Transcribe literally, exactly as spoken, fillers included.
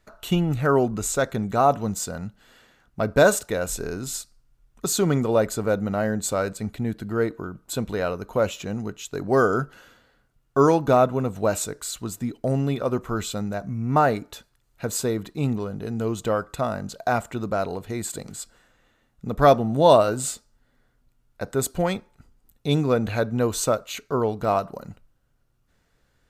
King Harold the Second Godwinson, my best guess is, assuming the likes of Edmund Ironsides and Canute the Great were simply out of the question, which they were, Earl Godwin of Wessex was the only other person that might have saved England in those dark times after the Battle of Hastings. And the problem was, at this point, England had no such Earl Godwin.